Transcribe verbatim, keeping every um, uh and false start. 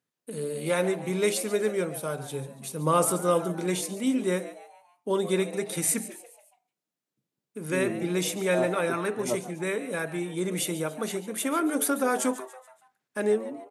Ee, yani birleştirme demiyorum sadece. İşte mağazadan aldığım birleştim değil de onu gerekli kesip ve Hmm. birleşim yerlerini ayarlayıp o Nasıl? şekilde yani bir yeni bir şey yapma şeklinde bir şey var mı? Yoksa daha çok hani